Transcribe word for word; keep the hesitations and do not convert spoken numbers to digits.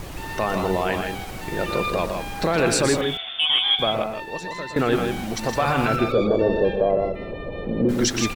timeline. Ja tota, trailerissa oli vähän, siinä oli musta vähän näkyy tämmönen tota, nykyiseksi